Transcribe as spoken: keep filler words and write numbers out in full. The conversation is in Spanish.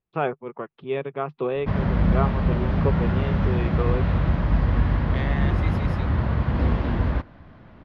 ¿sabes? Por cualquier gasto extra que tengamos, algún inconveniente y todo eso. Eh, sí, sí, sí.